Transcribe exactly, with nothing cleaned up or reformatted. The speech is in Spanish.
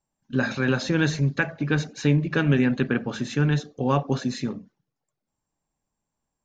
Las relaciones sintácticas se indican mediante preposiciones o aposición.